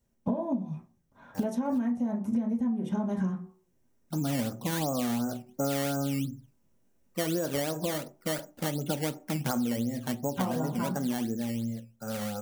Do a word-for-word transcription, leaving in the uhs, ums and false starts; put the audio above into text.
โอ้แล้วชอบไหมงานงานที่ทำอยู่ชอบไหมคะทำไมอ่ะก็เออก็เลือกแล้วก็ก็ถ้ามันก็ต้องทำอะไรเงี้ยครับเพราะก่อนหน้านี้ผมก็ทำงานอยู่ในเอ่อ